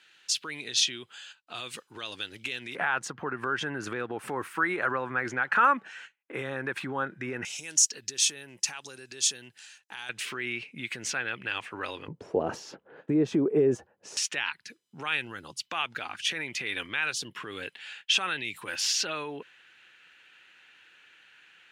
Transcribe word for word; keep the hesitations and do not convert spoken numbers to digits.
spring issue of Relevant. Again, the ad-supported version is available for free at relevant magazine dot com. And if you want the enhanced edition, tablet edition, ad-free, you can sign up now for Relevant Plus. The issue is stacked. Ryan Reynolds, Bob Goff, Channing Tatum, Madison Pruitt, Shauna Niequist. So